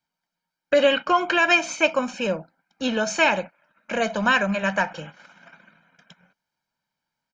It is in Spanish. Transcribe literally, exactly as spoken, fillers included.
Pero el cónclave se confió y los Zerg retomaron el ataque.